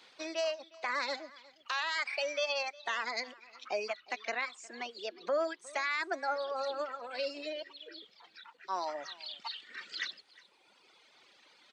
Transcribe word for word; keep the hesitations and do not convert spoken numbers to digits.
Лето, ах, лето, лето красное, будь со мной. О.